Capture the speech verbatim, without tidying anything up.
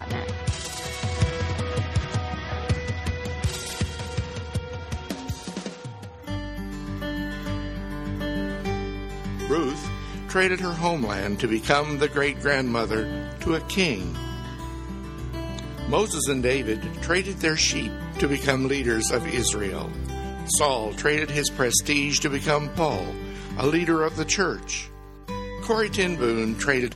Ruth traded her homeland to become the great-grandmother to a king. Moses and David traded their sheep to become leaders of Israel. Saul traded his prestige to become Paul, a leader of the church. Corrie ten Boom traded